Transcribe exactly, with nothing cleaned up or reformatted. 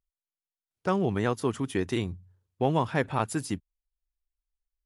当我们要做出决定，往往害怕自己